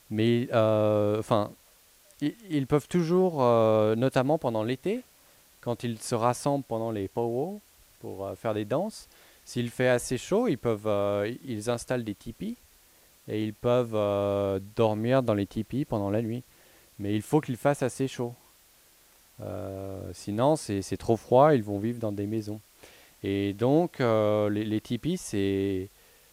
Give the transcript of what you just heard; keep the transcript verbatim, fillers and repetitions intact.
Mais enfin, euh, ils, ils peuvent toujours, euh, notamment pendant l'été, quand ils se rassemblent pendant les powwows pour euh, faire des danses, s'il fait assez chaud, ils peuvent, euh, ils installent des tipis et ils peuvent euh, dormir dans les tipis pendant la nuit. Mais il faut qu'il fasse assez chaud. Euh, sinon, c'est trop froid, ils vont vivre dans des maisons. Et donc, euh, les, les tipis, c'est